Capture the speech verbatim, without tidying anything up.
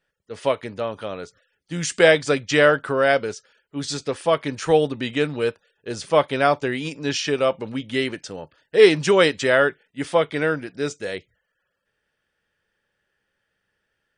to fucking dunk on us. Douchebags like Jared Carabas, who's just a fucking troll to begin with, is fucking out there eating this shit up, and we gave it to him. Hey, enjoy it, Jared. You fucking earned it this day.